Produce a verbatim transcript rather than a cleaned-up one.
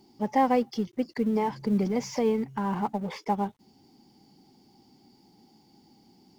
Бата аҕай киирбит күннээх күндэлэс сайын ааһа оҕустаҕа: